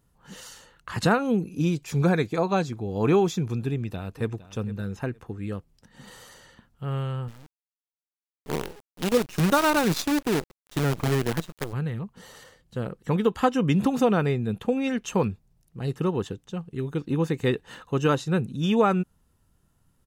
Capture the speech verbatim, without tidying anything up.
가장 이 중간에 껴가지고 어려우신 분들입니다. 대북전단 살포 위협. 어, 이걸 중단하라는 시위도 지난 금요일에 하셨다고 하네요. 자, 경기도 파주 민통선 안에 있는 통일촌 많이 들어보셨죠? 이곳, 이곳에 개, 거주하시는 이완